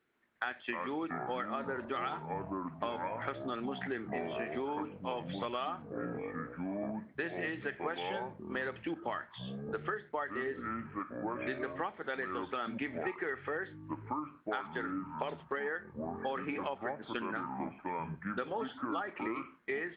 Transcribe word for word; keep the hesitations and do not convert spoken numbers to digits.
at sujood or other dua of Husn al-Muslim in sujood of salah? This is a question made of two parts. The first part is, did the Prophet ﷺ give dhikr first after fard prayer, or he offered the sunnah? The most likely is